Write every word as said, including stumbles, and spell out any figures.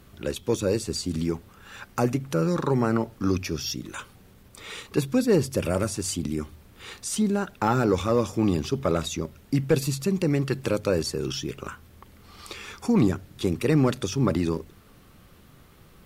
la esposa de Cecilio, al dictador romano Lucio Sila. Después de desterrar a Cecilio, Sila ha alojado a Junia en su palacio y persistentemente trata de seducirla. Junia, quien cree muerto su marido,